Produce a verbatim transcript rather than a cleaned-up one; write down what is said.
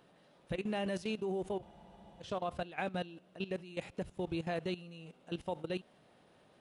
فإنا نزيده فوق شرف العمل الذي يحتف بهذين الفضلين